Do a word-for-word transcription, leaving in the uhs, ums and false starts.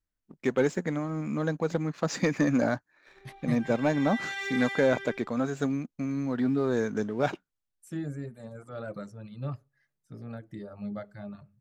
que parece que no, no la encuentras muy fácil en la, en la internet, ¿no? Sino que hasta que conoces a un, un oriundo de- del lugar. Sí, sí, tienes toda la razón. Y no, eso es una actividad muy bacana.